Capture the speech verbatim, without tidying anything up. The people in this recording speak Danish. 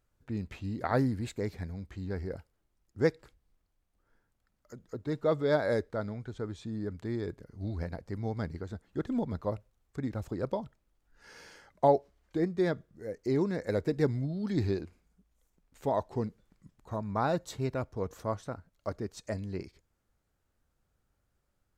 blive en pige. Ej, vi skal ikke have nogen piger her. Væk. Og, og det kan godt være, at der er nogen, der så vil sige, jamen det, uh, nej, det må man ikke. Og så, jo, det må man godt, fordi der er fri abort. Og den der evne, eller den der mulighed for at kunne komme meget tættere på et foster og dets anlæg,